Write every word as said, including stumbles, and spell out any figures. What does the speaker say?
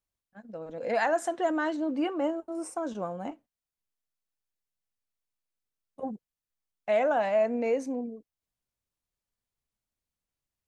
Adoro. Eu- Ela sempre é mais no dia mesmo do São João, né? Ela é mesmo.